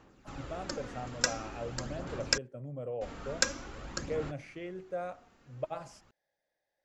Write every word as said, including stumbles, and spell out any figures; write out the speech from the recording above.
I Panthers hanno la, al momento la scelta numero otto, che è una scelta bassa